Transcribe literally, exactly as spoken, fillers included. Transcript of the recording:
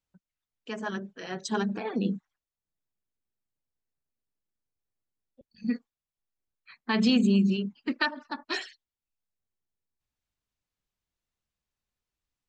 कैसा लगता है, अच्छा लगता है या नहीं? हाँ जी जी जी।